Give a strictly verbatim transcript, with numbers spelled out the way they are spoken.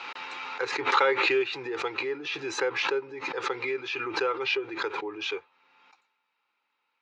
Es gibt drei Kirchen, die evangelische, die selbstständig, evangelische, lutherische und die katholische.